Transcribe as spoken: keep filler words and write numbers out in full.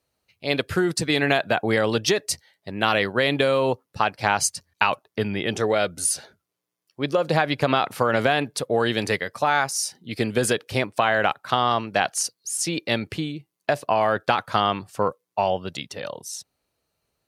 and to prove to the internet that we are legit and not a rando podcast out in the interwebs. We'd love to have you come out for an event or even take a class. You can visit campfire dot com. That's C M P F R dot com for all the details.